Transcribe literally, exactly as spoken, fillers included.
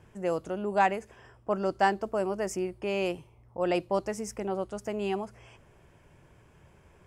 de otros lugares, por lo tanto podemos decir que, o la hipótesis que nosotros teníamos,